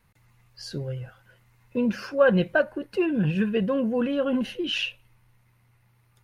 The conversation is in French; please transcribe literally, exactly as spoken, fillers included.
(Sourires.) Une fois n'est pas coutume, je vais donc vous lire une fiche.